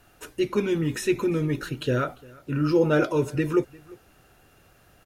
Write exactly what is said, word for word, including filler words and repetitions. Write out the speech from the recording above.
Economics Econometrica et le Journal of Development.